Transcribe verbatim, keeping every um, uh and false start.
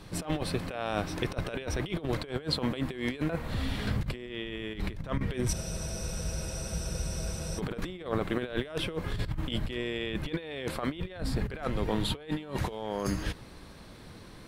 Empezamos estas, estas tareas aquí, como ustedes ven son veinte viviendas que, que están pensadas cooperativa, con la primera del gallo, y que tiene familias esperando, con sueños, con